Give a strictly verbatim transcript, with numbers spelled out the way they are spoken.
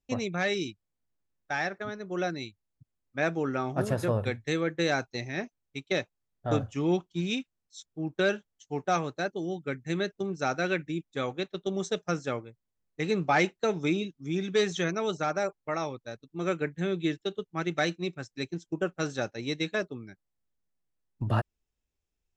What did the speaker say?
नहीं नहीं भाई, टायर का मैंने बोला नहीं। मैं बोल रहा हूँ अच्छा जब सॉरी। गड्ढे वड्ढे आते हैं, ठीक है, तो हाँ जो कि स्कूटर छोटा होता है तो वो गड्ढे में तुम ज्यादा अगर डीप जाओगे तो तुम उससे फंस जाओगे। लेकिन बाइक का व्हील व्हील बेस जो है ना वो ज्यादा बड़ा होता है, तो तुम अगर गड्ढे में गिरते हो तो तुम्हारी बाइक नहीं फंसती, लेकिन स्कूटर फंस जाता है। ये देखा है तुमने?